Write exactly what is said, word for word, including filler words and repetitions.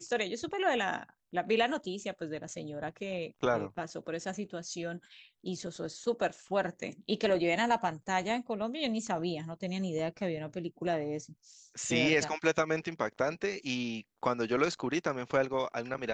historia. Yo supe lo de la, la vi la noticia pues de la señora que, claro. que pasó por esa situación y eso, eso es súper fuerte. Y que lo lleven a la pantalla en Colombia, yo ni sabía, no tenía ni idea que había una película de eso. Sí, de es completamente impactante y cuando yo lo descubrí también fue algo, una mirada